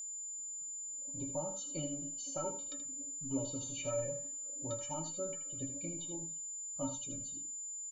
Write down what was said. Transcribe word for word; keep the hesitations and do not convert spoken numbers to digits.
The parts in South Gloucestershire were transferred to the Kingswood constituency.